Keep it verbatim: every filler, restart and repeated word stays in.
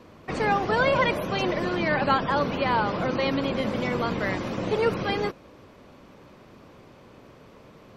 Doctor Willie had explained earlier about L V L, or laminated veneer lumber. Can you explain this?